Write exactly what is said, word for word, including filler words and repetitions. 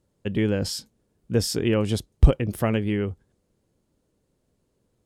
to do this. This, you know, just put in front of you.